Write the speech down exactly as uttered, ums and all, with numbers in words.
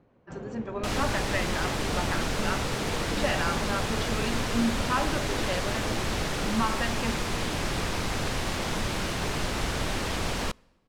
Ad esempio quando sono andata a Creta in vacanza c'era una piacevole un caldo piacevole, ma perché